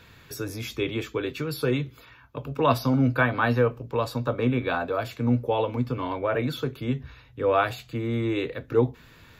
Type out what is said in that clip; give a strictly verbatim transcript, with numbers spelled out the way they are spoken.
essas histerias coletivas, isso aí, a população não cai mais, a população está bem ligada. Eu acho que não cola muito não. Agora isso aqui, eu acho que é preocupante.